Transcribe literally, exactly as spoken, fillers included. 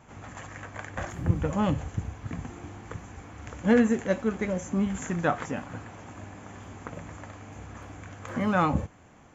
Budak kan. Aku tengok sini sedap siap. You know.